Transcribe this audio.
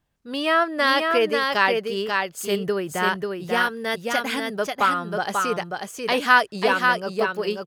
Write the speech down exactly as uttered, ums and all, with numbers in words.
ꯃꯤꯌꯥꯝꯅ ꯀ꯭ꯔꯦꯗꯤꯠ ꯀꯥꯔꯗꯀꯤ ꯁꯦꯟꯗꯣꯏꯗ ꯌꯥꯝꯅ ꯆꯠꯍꯟꯕ ꯄꯥꯝꯕ ꯑꯁꯤꯗ ꯑꯩꯍꯥꯛ ꯌꯥꯝꯅ ꯉꯛꯄ ꯄꯣꯛꯏ ꯫